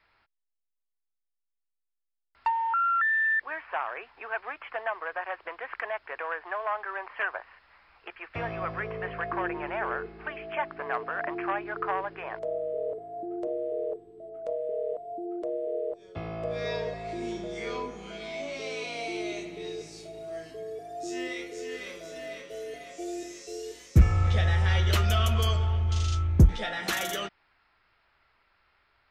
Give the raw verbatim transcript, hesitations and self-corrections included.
We're sorry. You have reached a number that has been disconnected or is no longer in service. If you feel you have reached this recording in error, please check the number and try your call again. Can I have your number? Can I have your